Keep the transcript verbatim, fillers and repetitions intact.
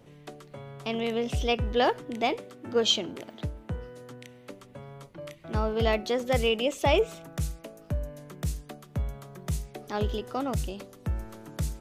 and we will select blur, then Gaussian blur. Now we will adjust the radius size. Now click on OK.